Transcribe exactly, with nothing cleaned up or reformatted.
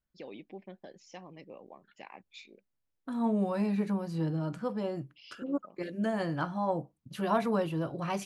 有一部分很像那个王佳芝。啊，我也是这么觉得，特别特是的，别嫩，然后主要是我也觉得我还